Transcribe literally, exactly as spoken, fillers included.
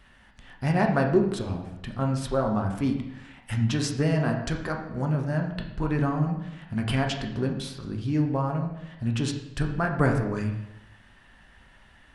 I had had my boots off to unswell my feet, and just then I took up one of them to put it on, and I catched a glimpse of the heel bottom, and it just took my breath away.